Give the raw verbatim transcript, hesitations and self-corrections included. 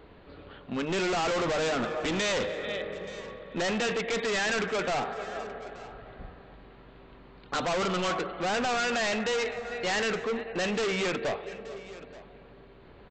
മുന്നിലുള്ള ആളോട് പറയാണ്, പിന്നെ എന്റെ ടിക്കറ്റ് ഞാൻ എടുക്കട്ടാ. അപ്പൊ അവിടെ നിങ്ങോട്ട് വേണ്ട വേണ്ട എന്റെ ഞാൻ എടുക്കും, എന്റെ ഈ എടുത്തോ.